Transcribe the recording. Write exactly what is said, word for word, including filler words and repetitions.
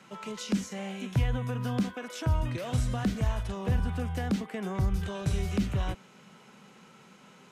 Che ci sei, ti chiedo perdono per ciò che ho sbagliato, per tutto il tempo che non t'ho dedicato.